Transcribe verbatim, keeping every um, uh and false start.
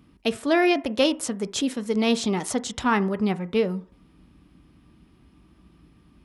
A flurry at the gates of the chief of the nation at such a time would never do.